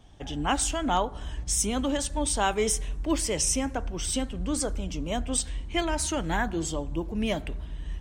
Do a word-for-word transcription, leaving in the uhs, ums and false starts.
nacional, sendo responsáveis por sessenta por cento dos atendimentos relacionados ao documento.